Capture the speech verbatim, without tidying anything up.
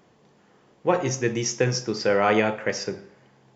what is the distance to Seraya Crescent